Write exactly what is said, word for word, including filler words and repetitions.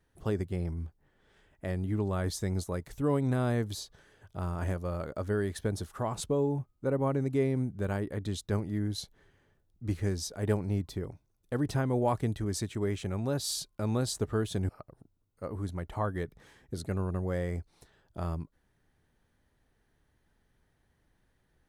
play the game and utilize things like throwing knives. Uh, I have a, a very expensive crossbow that I bought in the game that I, I just don't use because I don't need to. Every time I walk into a situation, unless unless the person who, uh, who's my target is going to run away, um,